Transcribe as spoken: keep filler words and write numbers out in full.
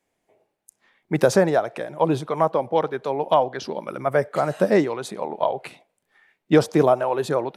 Mitä sen jälkeen? Olisiko Naton portit ollut auki Suomelle? Mä veikkaan, että ei olisi ollut auki, jos tilanne olisi ollut